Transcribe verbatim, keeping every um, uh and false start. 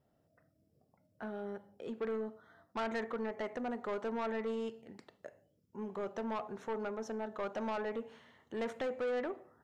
ఇప్పుడు మాట్లాడుకున్నట్టయితే మనకు Gautam already Gautam four members ఉన్నారు. గౌతమ్ ఆల్రెడీ లెఫ్ట్ అయిపోయాడు.